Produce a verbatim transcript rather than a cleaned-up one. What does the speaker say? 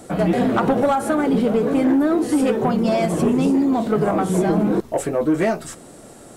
A população L G B T não se reconhece em nenhuma programação. Ao final do evento,